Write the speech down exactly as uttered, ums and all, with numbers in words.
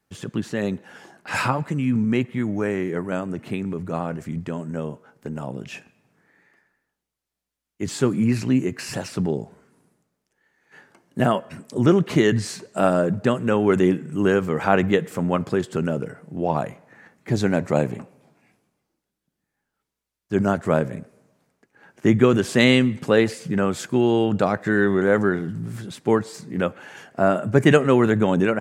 Simply saying, how can you make your way around the kingdom of God if you don't know the knowledge? It's so easily accessible. Now, little kids uh, don't know where they live or how to get from one place to another. Why? Because they're not driving. They're not driving. They go the same place, you know, school, doctor, whatever, sports, you know, uh, but they don't know where they're going. They don't